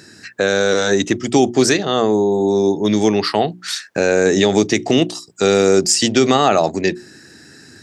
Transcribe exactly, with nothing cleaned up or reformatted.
Euh, étaient plutôt opposés hein, au, au nouveau Longchamp euh, et ont voté contre. Euh, si demain, alors vous n'êtes